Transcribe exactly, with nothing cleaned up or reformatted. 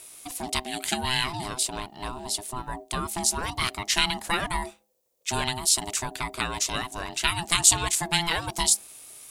For W Q A L, you also might know him as a former Dolphins linebacker, Channing Crowder, joining us in the True Cal College Live Room. Channing, thanks so much for being on with us.